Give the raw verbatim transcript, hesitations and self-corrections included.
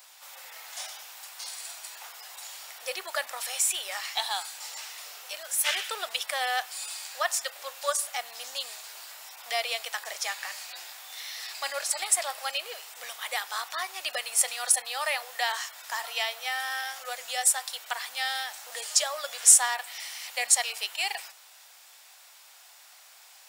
Jadi bukan profesi ya. Uh-huh. Saya tuh lebih ke what's the purpose and meaning dari yang kita kerjakan. Hmm. Menurut saya yang saya lakukan ini belum ada apa-apanya dibanding senior-senior yang udah karyanya luar biasa, kiprahnya udah jauh lebih besar. Dan saya pikir